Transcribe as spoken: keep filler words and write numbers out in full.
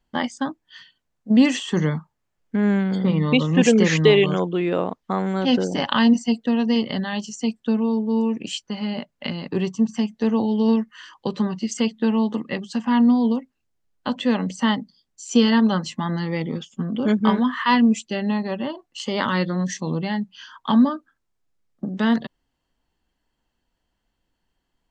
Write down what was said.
bir sürü şeyin Hmm, bir olur, sürü müşterin müşterin olur. oluyor. Hepsi Anladım. aynı sektörde değil. Enerji sektörü olur, işte e, üretim sektörü olur, otomotiv sektörü olur. E bu sefer ne olur? Atıyorum sen C R M danışmanlığı veriyorsundur Hı hı. ama her müşterine göre şeye ayrılmış olur. Yani ama ben